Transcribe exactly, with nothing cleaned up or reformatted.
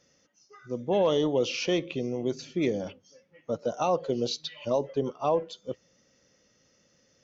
The boy was shaking with fear, but the alchemist helped him out of